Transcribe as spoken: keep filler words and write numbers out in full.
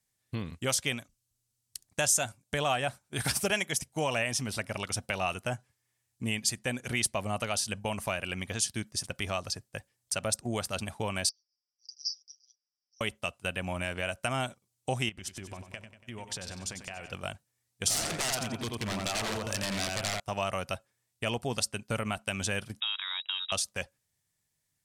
Hmm. Joskin tässä pelaaja, joka todennäköisesti kuolee ensimmäisellä kerralla, kun se pelaa tätä, niin sitten respawnaa takaisin sille bonfirelle, mikä se sytytti sieltä pihalta sitten. Sä pääset uudestaan sinne huoneeseen voittaa tätä demonia vielä. Tämä ohi pystyy vaan juoksemaan semmoisen käytävään, jossa pääsee niin tutkimaan tätä alueita enemmän ja kerää tavaroita. Ja lopulta sitten törmää tämmöiseen sitten